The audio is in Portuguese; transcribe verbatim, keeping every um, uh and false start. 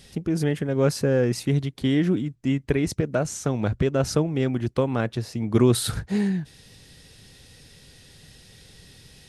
Simplesmente o negócio é esfirra de queijo e, e três pedação, mas pedação mesmo de tomate, assim, grosso.